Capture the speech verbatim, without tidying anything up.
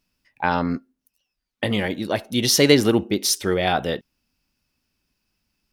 Um, and, you know, you, like you just see these little bits throughout that